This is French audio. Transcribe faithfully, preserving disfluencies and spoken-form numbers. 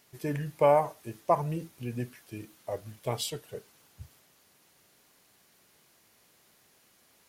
Il est élu par et parmi les députés, à bulletin secret.